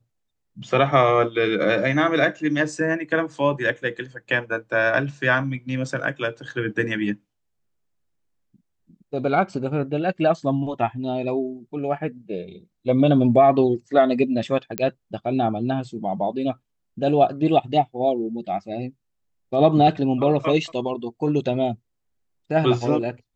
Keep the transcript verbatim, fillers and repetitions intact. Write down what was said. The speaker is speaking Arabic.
بصراحة ال- ال- أي نعم، الأكل بس يعني كلام فاضي. الأكل هيكلفك كام؟ ده أنت ألف يا عم جنيه مثلا أكلة تخرب الدنيا بيها. ده بالعكس، ده, ده الاكل اصلا متعه. احنا لو كل واحد لمينا من بعضه وطلعنا جبنا شويه حاجات دخلنا عملناها سوا مع بعضينا، ده الو... دي لوحدها حوار ومتعه، فاهم؟ طلبنا اكل من بره آه، فقشطه برضه كله تمام، سهل حوار بالظبط. الاكل.